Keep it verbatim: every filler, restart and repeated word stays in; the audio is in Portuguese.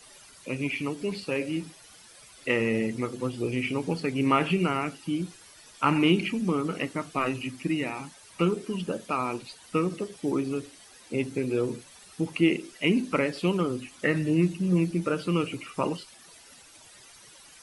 a gente não consegue, é, como é que eu posso dizer? A gente não consegue imaginar que a mente humana é capaz de criar tantos detalhes, tanta coisa, entendeu? Porque é impressionante, é muito, muito impressionante. Eu te falo